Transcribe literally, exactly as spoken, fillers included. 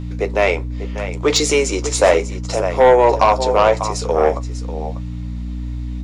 name, which is easier to say, temporal arteritis or